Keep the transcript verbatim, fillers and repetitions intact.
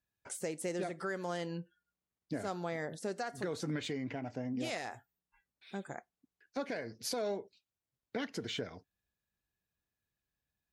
They'd say there's yep. a gremlin yeah. somewhere. So that's what, Ghost of the Machine kind of thing. Yeah. yeah. Okay. Okay. So back to the show.